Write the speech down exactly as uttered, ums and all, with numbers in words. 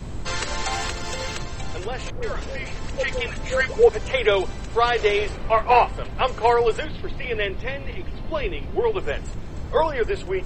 Unless you're a fish, chicken, shrimp, or potato, Fridays are awesome. I'm Carl Azuz for C N N ten, explaining world events. Earlier this week,